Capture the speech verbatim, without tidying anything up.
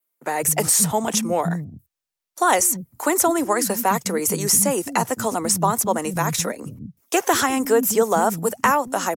bags, and so much more. Plus, Quince only works with factories that use safe, ethical, and responsible manufacturing. Get the high-end goods you'll love without the high